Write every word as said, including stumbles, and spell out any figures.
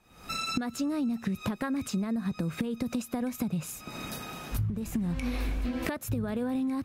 間違いなく高町菜の葉とフェイト・テスタロッサです。ですが、かつて我々が会っ